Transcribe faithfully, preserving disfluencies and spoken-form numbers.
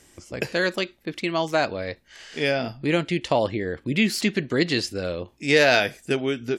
It's like, they're like fifteen miles that way. Yeah. We don't do tall here. We do stupid bridges, though. Yeah. The, the,